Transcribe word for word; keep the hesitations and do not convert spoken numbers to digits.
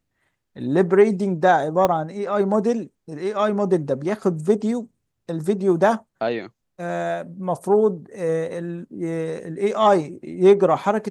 الليب ريدنج ده عباره عن اي اي موديل. الاي اي موديل ده بياخد فيديو. الفيديو ده ايوه مفروض الاي اي يجرى حركه